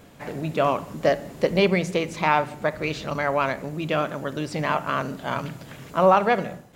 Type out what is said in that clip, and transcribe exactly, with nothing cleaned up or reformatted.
We don't, that, that neighboring states have recreational marijuana and we don't, and we're losing out on, um, on a lot of revenue.